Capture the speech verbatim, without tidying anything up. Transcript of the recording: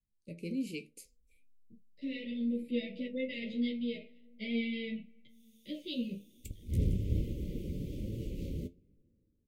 daquele jeito. Caramba, pior que é verdade, né, Bia? É, assim,